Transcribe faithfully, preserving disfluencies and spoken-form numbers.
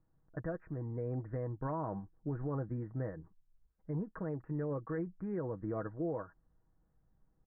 A Dutchman named Van Braam was one of these men, and he claimed to know a great deal of the art of war.